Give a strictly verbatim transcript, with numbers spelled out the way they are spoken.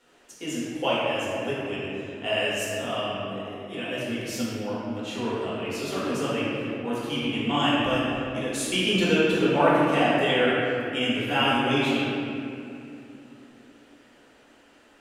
isn't quite as liquid as um, you know, as maybe some more mature companies. So certainly something worth keeping in mind. But you know, speaking to the to the market cap there and the valuation,